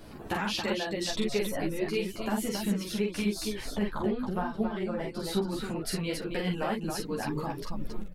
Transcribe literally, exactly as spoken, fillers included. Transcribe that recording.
Darstellern des Stückes ermöglicht. Das ist für mich wirklich der Grund, warum Rigoletto so gut funktioniert und bei den Leuten so gut ankommt.